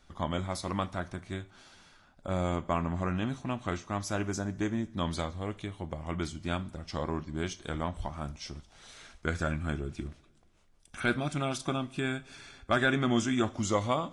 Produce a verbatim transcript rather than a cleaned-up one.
کامل هست. حالا من تک تک برنامه ها رو نمیخونم، خواهش میکنم سری بزنید ببینید نامزدها رو که خب به هر حال به زودی هم در چهارم اردیبهشت اعلام خواهند شد. بهترین های رادیو. خدمتتون عرض کنم که برگردیم به موضوع یاکوزاها.